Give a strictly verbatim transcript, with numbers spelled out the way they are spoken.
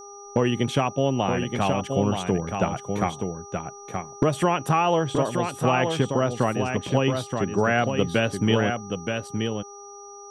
Or you can shop online at college corner store dot com. Restaurant Tyler, Starkville's flagship restaurant, is the place to grab the best meal.